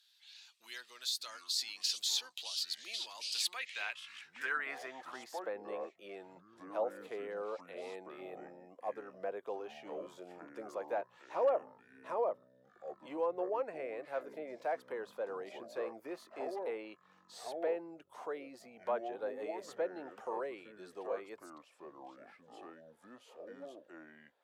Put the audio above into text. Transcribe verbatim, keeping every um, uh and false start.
we are going to start seeing some surpluses. Meanwhile, despite that, there is increased spending in healthcare and in other medical issues and things like that. However, however, you on the one hand have the Canadian Taxpayers Federation saying this is a spend crazy budget, a, a spending parade is the way it's... Federation saying this is a